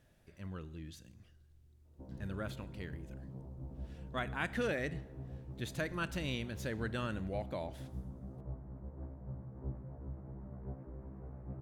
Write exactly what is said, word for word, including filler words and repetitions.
and we're losing. And the refs don't care either. Right? I could just take my team and say we're done and walk off.